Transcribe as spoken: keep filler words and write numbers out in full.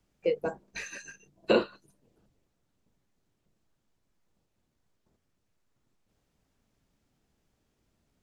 对吧？